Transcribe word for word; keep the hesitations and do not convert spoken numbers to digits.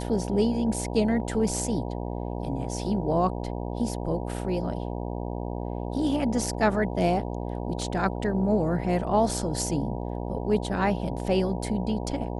priest was leading Skinner to a seat, and as he walked, he spoke freely. He had discovered that, which Doctor Moore had also seen, but which I had failed to detect,